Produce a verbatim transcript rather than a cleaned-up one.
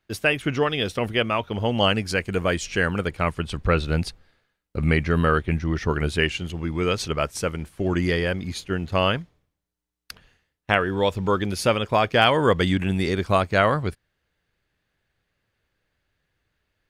Thanks for joining us. Don't forget Malcolm Hoenlein, Executive Vice Chairman of the Conference of Presidents of Major American Jewish Organizations, will be with us at about seven forty a.m. Eastern Time. Harry Rothenberg in the seven o'clock hour, Rabbi Yudin in the eight o'clock hour with